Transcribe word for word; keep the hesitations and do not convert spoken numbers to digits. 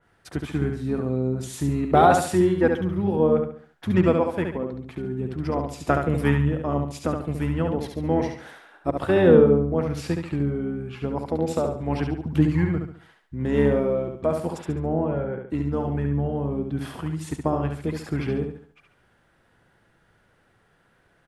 Ce que tu veux dire, euh, c'est, bah, c'est, il y a toujours, euh, tout n'est pas parfait, quoi. Donc, euh, il y a toujours un petit inconvénient, un petit inconvénient dans ce qu'on mange. Après, euh, moi, je sais que je vais avoir tendance à manger beaucoup de légumes, mais euh, pas forcément euh, énormément euh, de fruits. C'est pas un réflexe que j'ai.